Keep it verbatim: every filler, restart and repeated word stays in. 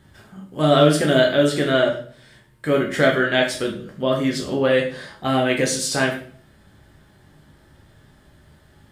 Well, I was gonna I was gonna go to Trevor next, but while he's away, um, I guess it's time